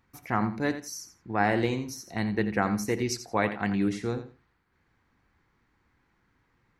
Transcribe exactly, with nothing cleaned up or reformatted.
trumpets, violins, and the drum set is quite unusual.